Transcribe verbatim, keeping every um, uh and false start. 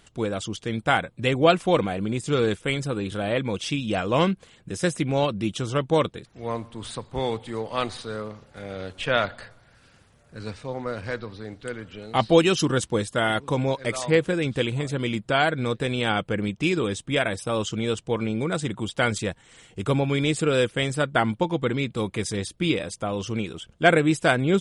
pueda sustentar. De igual forma, el ministro de Defensa de Israel, Moshe Yaalon, desestimó dichos reportes. Want to support your answer, uh, Chuck. Apoyo su respuesta. Como ex jefe de inteligencia militar no tenía permitido espiar a Estados Unidos por ninguna circunstancia y como ministro de Defensa tampoco permito que se espíe a Estados Unidos. La revista Newsweek